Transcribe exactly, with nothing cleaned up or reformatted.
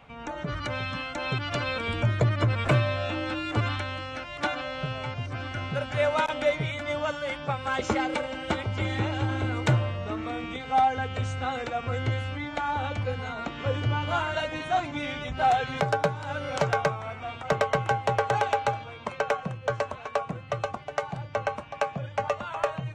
देवा देवीने वल्ले पमाशर के नमंगी गाला दिसना लमनी स्मिनाकना परमा गाला दिसंगी गितारी